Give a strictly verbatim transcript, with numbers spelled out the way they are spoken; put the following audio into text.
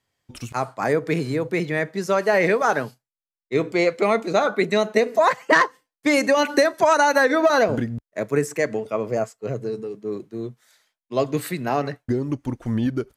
outros... Rapaz, eu perdi, eu perdi um episódio aí, viu, Barão? Eu perdi um episódio, eu perdi uma temporada. Perdi uma temporada aí, viu, Barão? Brigando. É por isso que é bom, acaba ver as coisas do, do, do, do... logo do final, né? Brigando por comida.